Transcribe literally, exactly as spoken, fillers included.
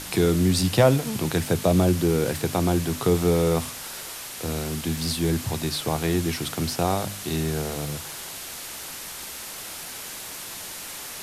musicale, donc elle fait pas mal de, elle fait pas mal de covers, euh, de visuels pour des soirées, des choses comme ça, et euh,